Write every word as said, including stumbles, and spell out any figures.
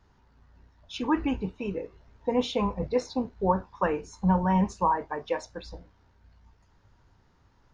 She would be defeated, finishing a distant fourth place in a landslide by Jespersen.